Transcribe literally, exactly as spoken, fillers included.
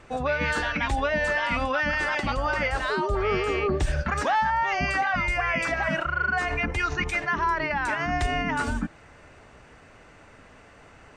Reggae music in the area.